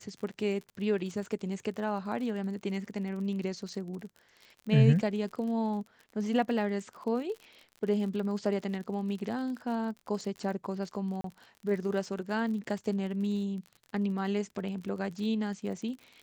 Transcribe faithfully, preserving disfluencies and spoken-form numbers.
es porque priorizas que tienes que trabajar y obviamente tienes que tener un ingreso seguro. Me Ujú. dedicaría como, no sé si la palabra es hobby, por ejemplo, me gustaría tener como mi granja, cosechar cosas como verduras orgánicas, tener mi animales, por ejemplo, gallinas y así.